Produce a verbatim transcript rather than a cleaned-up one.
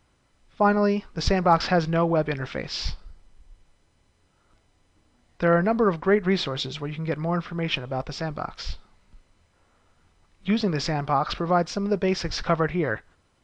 Finally, the sandbox has no web interface. There are a number of great resources where you can get more information about the sandbox. Using the sandbox provides some of the basics covered here,